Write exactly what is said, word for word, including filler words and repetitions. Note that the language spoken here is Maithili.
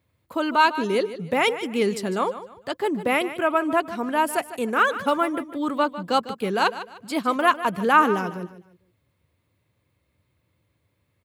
खोलबाक लेल बैंक गेल छलहुँ तखन बैंक प्रबंधक हमरासँ एना घमंडपूर्वक गप्प केलक जे हमरा अधलाह लागल।